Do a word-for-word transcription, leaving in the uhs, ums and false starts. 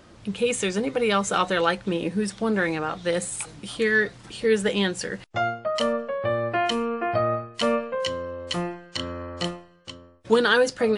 In case there's anybody else out there like me who's wondering about this, here here's the answer. When I was pregnant